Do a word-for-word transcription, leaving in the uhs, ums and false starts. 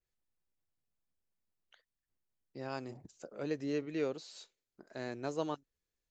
Yani öyle diyebiliyoruz. Ee, ne zaman